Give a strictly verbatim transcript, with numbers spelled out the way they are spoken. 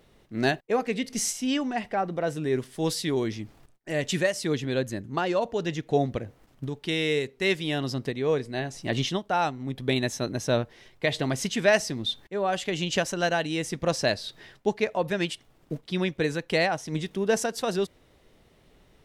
né? Eu acredito que se o mercado brasileiro fosse hoje, é, tivesse hoje, melhor dizendo, maior poder de compra do que teve em anos anteriores, né? Assim, a gente não tá muito bem nessa, nessa questão, mas se tivéssemos, eu acho que a gente aceleraria esse processo. Porque, obviamente, o que uma empresa quer, acima de tudo, é satisfazer os